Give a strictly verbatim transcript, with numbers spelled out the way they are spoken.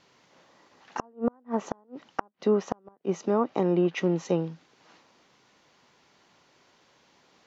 Aliman Hassan, Abdul Samad Ismail and Lee Choon Seng